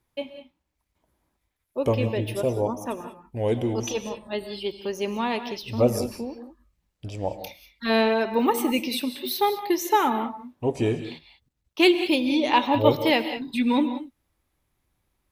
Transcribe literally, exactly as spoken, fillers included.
Pas Ok, bah mal, tu vois, ça au va. moins ça va. Ouais, de ouf. Ok, bon, vas-y, je vais te poser moi la question du Vas-y, coup. dis-moi. Euh, bon, moi, c'est des questions plus simples que ça, hein. Ok. Quel pays a remporté Ouais. la Coupe du Monde?